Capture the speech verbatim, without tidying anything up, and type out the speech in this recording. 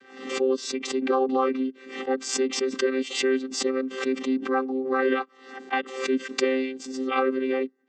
four sixty Gold Logie. At six is Dennis Choose and seven fifty Brungle Raider. At fifteen, this is over the eight.